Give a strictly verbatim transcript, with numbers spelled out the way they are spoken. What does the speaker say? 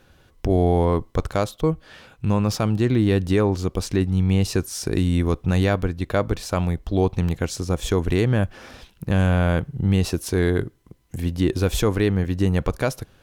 по подкасту, но на самом деле я делал за последний месяц, и вот ноябрь-декабрь самый плотный, мне кажется, за все время, э, месяцы, веде... за все время ведения подкаста.